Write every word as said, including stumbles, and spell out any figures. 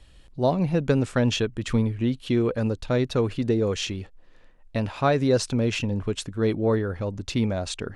Long had been the friendship between Rikyū and the Taito Hideyoshi, and high the estimation in which the great warrior held the tea master.